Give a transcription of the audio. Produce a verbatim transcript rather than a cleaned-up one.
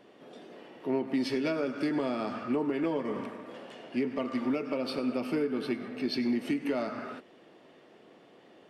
Como pincelada al tema no menor, y en particular para Santa Fe, de lo que significa